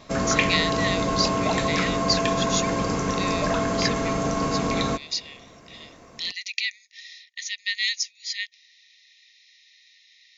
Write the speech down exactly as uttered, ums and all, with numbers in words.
skal gerne have selvfølgelig lære en situation, øh, som jo, som jo også har været lidt igennem. Altså, man er altid udsat.